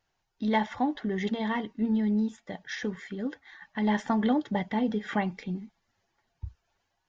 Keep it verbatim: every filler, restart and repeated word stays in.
Il affronte le général unioniste Schofield à la sanglante bataille de Franklin.